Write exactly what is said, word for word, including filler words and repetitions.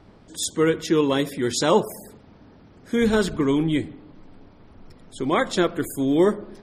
spiritual life yourself? Who has grown you? So Mark chapter four,